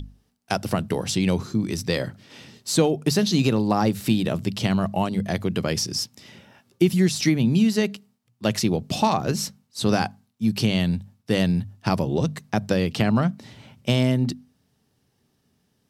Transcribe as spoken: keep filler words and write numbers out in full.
at the front door, so you know who is there. So essentially you get a live feed of the camera on your Echo devices. If you're streaming music, Lexi will pause so that you can then have a look at the camera. And